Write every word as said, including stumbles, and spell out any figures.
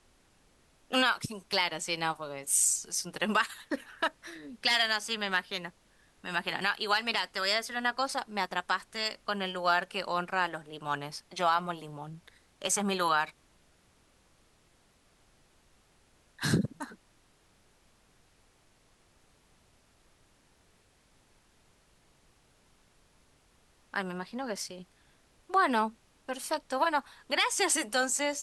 No, claro, sí, no, porque es, es un tren bala. Claro, no, sí, me imagino. Me imagino. No, igual, mira, te voy a decir una cosa, me atrapaste con el lugar que honra a los limones. Yo amo el limón. Ese es mi lugar. Ay, me imagino que sí. Bueno, perfecto. Bueno, gracias entonces.